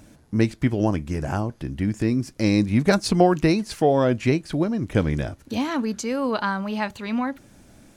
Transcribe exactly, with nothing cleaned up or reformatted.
makes people want to get out and do things. And you've got some more dates for uh, Jake's Women coming up. Yeah, we do. Um, we have three more